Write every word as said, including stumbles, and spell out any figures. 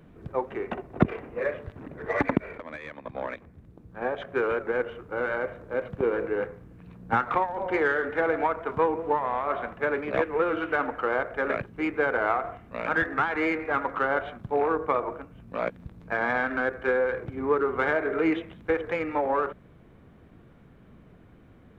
Okay. Yes? They're going in at seven a m in the morning. That's good. That's uh, that's, that's good. Uh, now call Pierre and tell him what the vote was, and tell him he yep. didn't lose a Democrat. Tell right. him to feed that out. Right. one hundred ninety-eight Democrats and four Republicans. Right. And that uh, you would have had at least fifteen more.